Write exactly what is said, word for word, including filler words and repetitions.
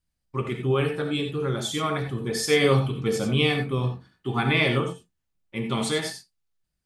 porque tú eres también tus relaciones, tus deseos, tus pensamientos, tus anhelos. Entonces,